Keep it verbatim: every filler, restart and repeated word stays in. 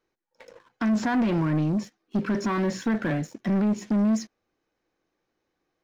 On Sunday mornings, he puts on his slippers and reads the newspaper.